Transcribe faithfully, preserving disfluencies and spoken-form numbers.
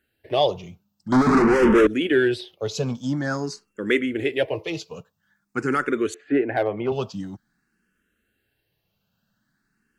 technology. We live in a world where leaders are sending emails or maybe even hitting you up on Facebook, but they're not going to go sit and have a meal with you